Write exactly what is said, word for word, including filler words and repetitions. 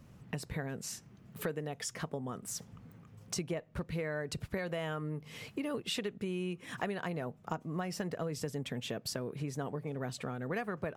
as parents for the next couple months to get prepared, to prepare them? You know, should it be, I mean, I know uh, my son always does internships, so he's not working in a restaurant or whatever, but